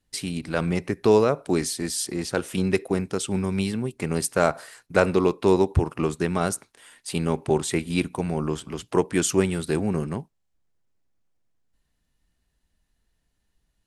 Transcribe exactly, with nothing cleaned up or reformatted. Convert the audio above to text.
si la mete toda, pues es, es al fin de cuentas uno mismo y que no está dándolo todo por los demás, sino por seguir como los, los propios sueños de uno, ¿no?